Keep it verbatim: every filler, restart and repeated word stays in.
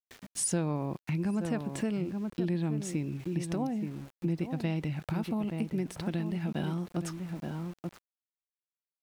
Så han kommer så til at fortælle til at lidt om sin lidt historie sin med det at være i det her parforhold, ikke mindst hvordan det har været, og